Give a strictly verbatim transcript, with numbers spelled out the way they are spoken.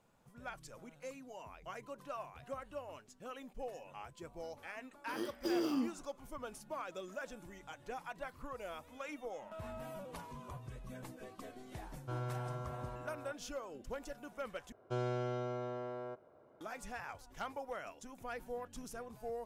Laughter with A Y, I Got Die, Gardons, Helen Paul, Ajepo, and Acapella. Musical performance by the legendary Ada Adakrona Flavor. London show, twentieth November. Lighthouse, Camberwell, two five four two seven four